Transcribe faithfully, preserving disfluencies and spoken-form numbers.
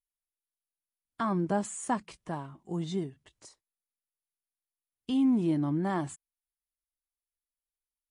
Andas sakta och djupt. In genom näsan.